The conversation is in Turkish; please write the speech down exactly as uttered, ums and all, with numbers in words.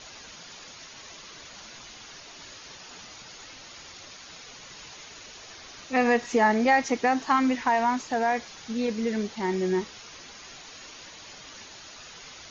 Evet, yani gerçekten tam bir hayvansever diyebilirim kendime.